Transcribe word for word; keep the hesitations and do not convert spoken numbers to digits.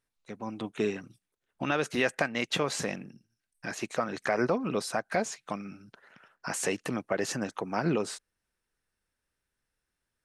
Que pon tú que una vez que ya están hechos en, así con el caldo, los sacas y con aceite, me parece, en el comal, los